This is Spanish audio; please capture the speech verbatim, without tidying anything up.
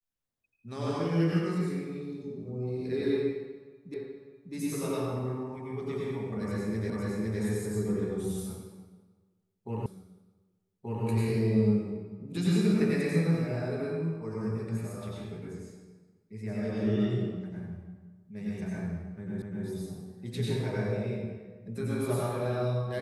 No, yo, yo creo que soy muy, muy, he visto la por muy poco tiempo para decir que para decir que es eso que me gusta. Por, porque yo siento que tenía esa manera de verlo por el tiempo que estaba chiquito, pues. Y decía, "Ay, yo lo que me encanta, me, me, me gusta. Y Checo Caray. Entonces, ahora